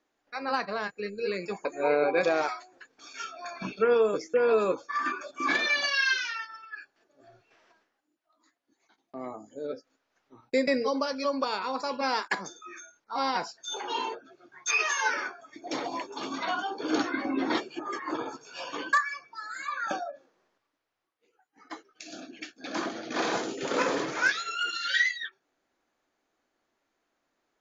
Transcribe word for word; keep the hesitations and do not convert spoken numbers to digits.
Kan lah kelah keliling-keliling cepet. Uh, dadah. Terus terus. Ah, terus. Tintin lomba lagi lomba. Awas apa? Awas.